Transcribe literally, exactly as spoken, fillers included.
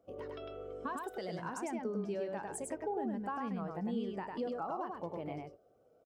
Haastattelemme asiantuntijoita sekä kuulemme tarinoita niiltä, jotka ovat kokeneet